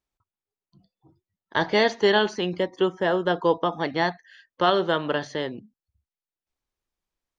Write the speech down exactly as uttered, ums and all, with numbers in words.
Aquest era el cinquè trofeu de copa guanyat pel Debrecen.